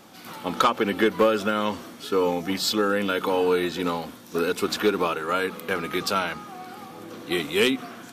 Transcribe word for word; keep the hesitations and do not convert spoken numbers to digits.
I'm copping a good buzz now, so I'll be slurring like always, you know, but that's what's good about it, right? Having a good time. Yeah, yeah.